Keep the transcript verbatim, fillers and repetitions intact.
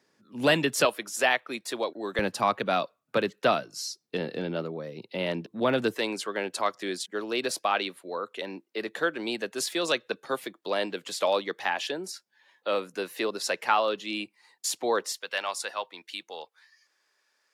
lend itself exactly to what we're going to talk about, but it does in, in another way. And one of the things we're going to talk through is your latest body of work. And it occurred to me that this feels like the perfect blend of just all your passions of the field of psychology, sports, but then also helping people.